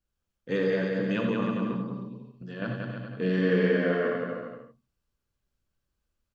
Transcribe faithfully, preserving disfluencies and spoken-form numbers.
é, comendo, né? É,